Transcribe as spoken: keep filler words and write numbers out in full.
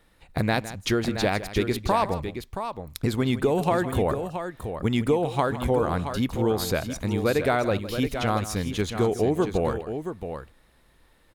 And that's and Jersey Jack's biggest problem, biggest problem is when you go hardcore, when you go hardcore on deep rule sets and you let a guy like Keith Johnson just go overboard,